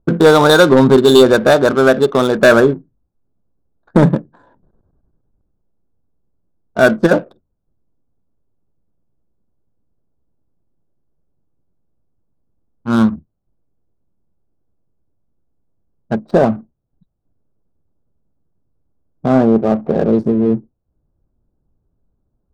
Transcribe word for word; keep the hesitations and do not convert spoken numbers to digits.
छुट्टियों का मजा तो घूम फिर के लिया जाता है, घर पे बैठ के कौन लेता है भाई। अच्छा। हम्म। अच्छा। हाँ ये बात तो है वैसे भी।